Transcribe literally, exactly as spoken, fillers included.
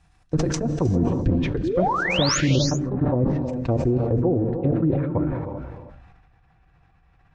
A successful motion picture expresses itself in mechanical devices that are being evolved every hour.